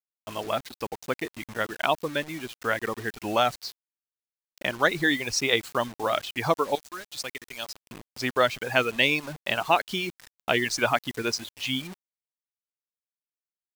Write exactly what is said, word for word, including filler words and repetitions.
on the left, just double click it. You can grab your alpha menu, just drag it over here to the left. And right here, you're going to see a From Brush. If you hover over it, just like anything else in ZBrush, if it has a name and a hotkey, uh, you're going to see the hotkey for this is G.